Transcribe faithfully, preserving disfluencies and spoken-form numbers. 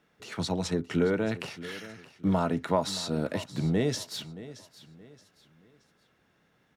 Het was alles heel kleurrijk, maar ik was uh, echt de meest